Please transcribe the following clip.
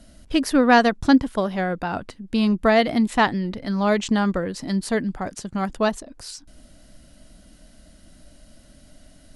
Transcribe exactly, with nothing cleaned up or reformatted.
Pigs were rather plentiful hereabout, being bred and fattened in large numbers in certain parts of North Wessex.